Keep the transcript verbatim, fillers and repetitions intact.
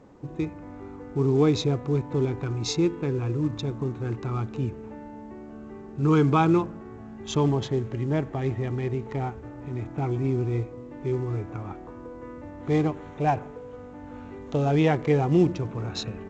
Uruguay se ha puesto la camiseta en la lucha contra el tabaquismo. No en vano, somos el primer país de América en estar libre de humo de tabaco. Pero, claro, todavía queda mucho por hacer.